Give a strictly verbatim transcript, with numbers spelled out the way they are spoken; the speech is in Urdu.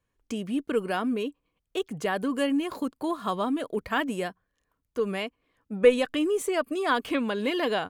ٹی وی پروگرام میں ایک جادوگر نے خود کو ہوا میں اٹھا دیا تو میں بے یقینی سے اپنی آنکھیں ملنے لگا۔